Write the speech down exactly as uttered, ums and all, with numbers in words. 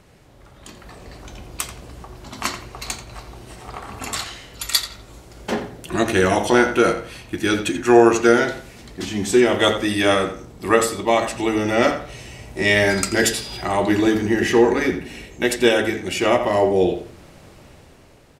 Okay, all clamped up. Get the other two drawers done. As you can see, I've got the uh, the rest of the box gluing up, and next I'll be leaving here shortly. Next day I get in the shop, I will